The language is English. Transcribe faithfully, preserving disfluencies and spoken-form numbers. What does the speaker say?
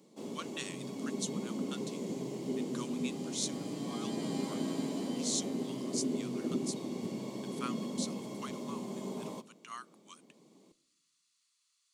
One day the prince went out hunting, and going in pursuit of wild boar, he soon lost the other huntsmen, and found himself quite alone in the middle of a dark wood.